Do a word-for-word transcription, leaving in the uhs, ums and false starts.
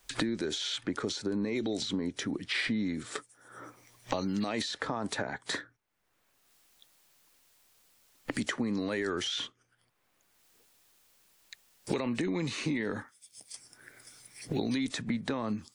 do this because it enables me to achieve a nice contact between layers. What I'm doing here will need to be done